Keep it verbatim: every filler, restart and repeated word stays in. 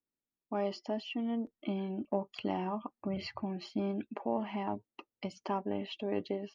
While stationed in Eau Claire, Wisconsin, Paul helped establish Regis.